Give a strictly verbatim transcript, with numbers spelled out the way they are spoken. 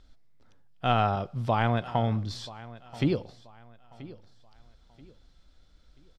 uh, violent homes feel.